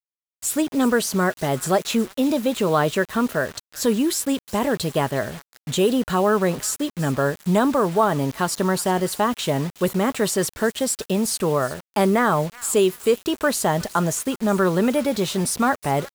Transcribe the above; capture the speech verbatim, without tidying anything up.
Sleep Number smart beds let you individualize your comfort, so you sleep better together. J D Power ranks Sleep Number number one in customer satisfaction with mattresses purchased in-store. And now, save fifty percent on the Sleep Number limited edition smart bed